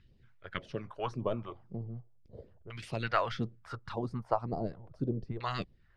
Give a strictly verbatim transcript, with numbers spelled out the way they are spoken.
Da gab es schon einen großen Wandel. Mhm. Mir fallen da auch schon so tausend Sachen ein zu dem Thema.